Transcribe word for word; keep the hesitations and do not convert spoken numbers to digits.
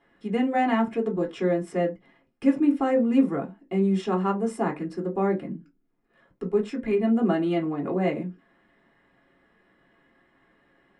He then ran after the butcher and said, "Give me five livres, and you shall have the sack into the bargain." The butcher paid him the money and went away.